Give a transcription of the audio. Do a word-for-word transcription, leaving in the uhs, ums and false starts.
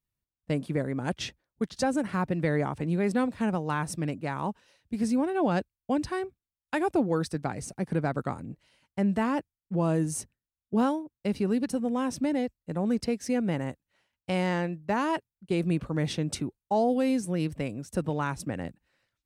Thank you very much, which doesn't happen very often. You guys know I'm kind of a last minute gal because you want to know what? One time I got the worst advice I could have ever gotten. And that was, well, if you leave it to the last minute, it only takes you a minute. And that gave me permission to always leave things to the last minute.